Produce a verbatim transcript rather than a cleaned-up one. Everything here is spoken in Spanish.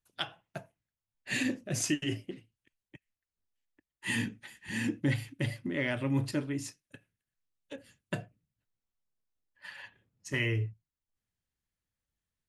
Sí, me, me- me agarró mucha risa. Sí,